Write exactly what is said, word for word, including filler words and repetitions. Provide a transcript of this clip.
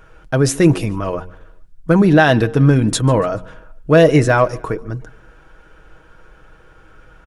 I was thinking, Moa, when we land at the moon tomorrow, where is our equipment?